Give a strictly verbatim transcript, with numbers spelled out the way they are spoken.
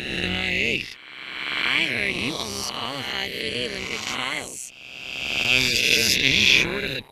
Hey, I heard you almost all had eight hundred trials. I was just short of it.